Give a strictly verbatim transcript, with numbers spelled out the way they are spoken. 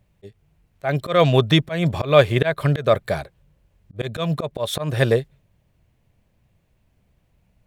ତାଙ୍କର ମୁଦି ପାଇଁ ଭଲ ହୀରା ଖଣ୍ଡେ ଦରକାର, ବେଗମଙ୍କ ପସନ୍ଦ ହେଲେ